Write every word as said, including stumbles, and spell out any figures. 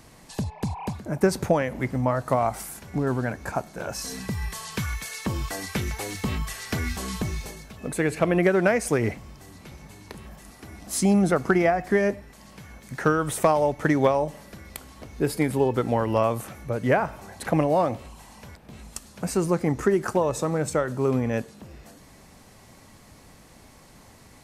At this point, we can mark off where we're going to cut this. Looks like it's coming together nicely. Seams are pretty accurate. The curves follow pretty well. This needs a little bit more love, but yeah, it's coming along. This is looking pretty close, so I'm going to start gluing it.